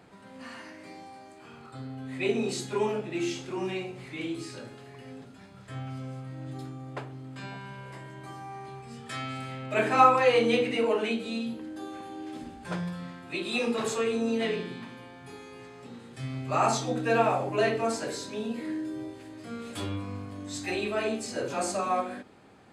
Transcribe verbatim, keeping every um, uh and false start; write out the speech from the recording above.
Chvění strun, když struny chvějí se. Prchávají někdy od lidí, vidím to, co jiní nevidí. Lásku, která oblékla se v smích, skrývajíc se v řasách